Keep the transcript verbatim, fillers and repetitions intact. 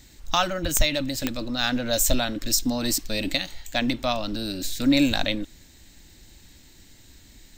Allrounder side அப்படின்னு சொல்லி பார்க்கும்போது Andrew Russell and Chris Morris போயிருக்கேன். கண்டிப்பாக வந்து சுனில் நரேன்